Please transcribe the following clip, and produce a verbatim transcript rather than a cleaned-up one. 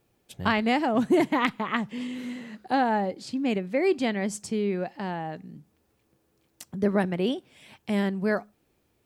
I know. uh, she made it very generous to um, the remedy, and we're